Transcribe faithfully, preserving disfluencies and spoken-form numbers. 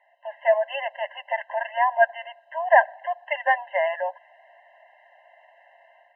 Possiamo dire che ripercorriamo addirittura tutto il Vangelo.